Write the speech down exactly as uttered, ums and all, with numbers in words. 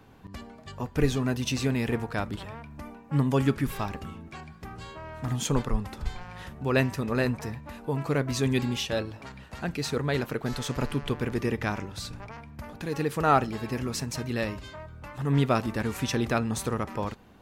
Ho preso una decisione irrevocabile. Non voglio più farmi. Ma non sono pronto. Volente o nolente, ho ancora bisogno di Michelle, anche se ormai la frequento soprattutto per vedere Carlos. Potrei telefonargli e vederlo senza di lei, ma non mi va di dare ufficialità al nostro rapporto.